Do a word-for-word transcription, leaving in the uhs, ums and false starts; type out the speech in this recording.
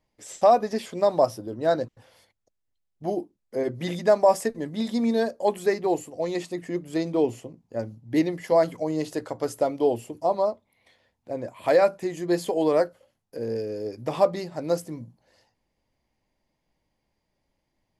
Sadece şundan bahsediyorum. Yani bu e, bilgiden bahsetmiyorum. Bilgim yine o düzeyde olsun. on yaşındaki çocuk düzeyinde olsun. Yani benim şu anki on yaşındaki kapasitemde olsun. Ama yani hayat tecrübesi olarak e, daha bir hani nasıl diyeyim